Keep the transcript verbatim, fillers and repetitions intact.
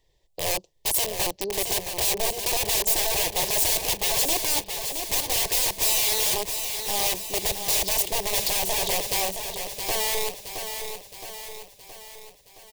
पसंद करती हूँ। मतलब बहुत बड़ा डांसर रहता है, जैसे आपने बोला ना कि बहुत गाते रहते हैं, मतलब डाइजेस्ट में बहुत ज़्यादा हो जाता है। तो